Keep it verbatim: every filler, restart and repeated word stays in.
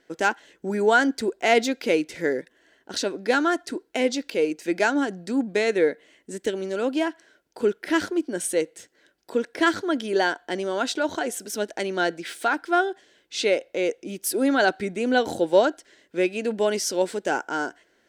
אותה, we want to educate her. עכשיו, גם ה-to educate וגם ה-do better, זה טרמינולוגיה כל כך מתנשאת, כל כך מגעילה, אני ממש לא יכולה, זאת אומרת, אני מעדיפה כבר שיצאו עם הלפידים לרחובות, ויגידו בוא נשרוף אותה.